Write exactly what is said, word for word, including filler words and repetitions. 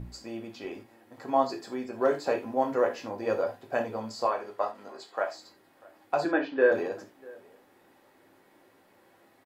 to the E V G and commands it to either rotate in one direction or the other, depending on the side of the button that is pressed. As we mentioned earlier,